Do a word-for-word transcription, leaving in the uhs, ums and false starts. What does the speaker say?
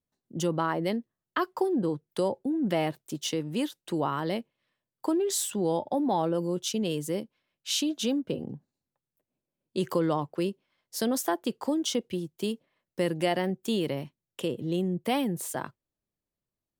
Joe Biden ha condotto un vertice virtuale con il suo omologo cinese Xi Jinping. I colloqui sono stati concepiti per garantire che l'intensa